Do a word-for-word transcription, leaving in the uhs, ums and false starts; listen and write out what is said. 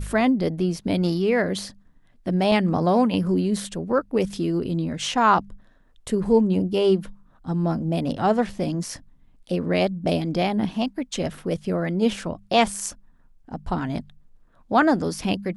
friended these many years, the man Maloney who used to work with you in your shop, to whom you gave, among many other things, a red bandana handkerchief with your initial S upon it. One of those handkerchiefs